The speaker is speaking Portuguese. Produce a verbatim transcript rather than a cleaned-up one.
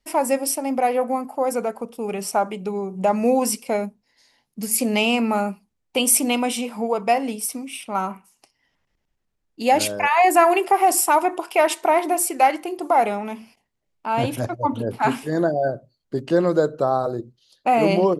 fazer você lembrar de alguma coisa da cultura, sabe? Do, da música, do cinema. Tem cinemas de rua belíssimos lá. E as É, praias, a única ressalva é porque as praias da cidade tem tubarão, né? Aí fica é, complicado. pequena, é, pequeno detalhe. Eu, É.